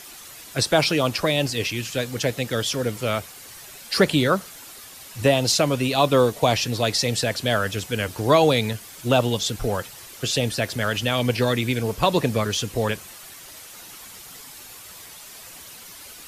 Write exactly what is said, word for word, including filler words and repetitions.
especially on trans issues, which I, which I think are sort of uh, trickier than some of the other questions like same-sex marriage. There's been a growing level of support for same-sex marriage. Now a majority of even Republican voters support it.